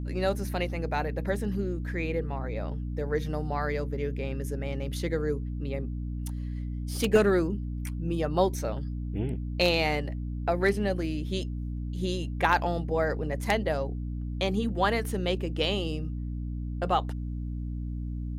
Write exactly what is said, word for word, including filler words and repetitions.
you know what's this funny thing about it? The person who created Mario, the original Mario video game, is a man named Shigeru Miya- Shigeru Miyamoto. Mm. And originally he he got on board with Nintendo, and he wanted to make a game about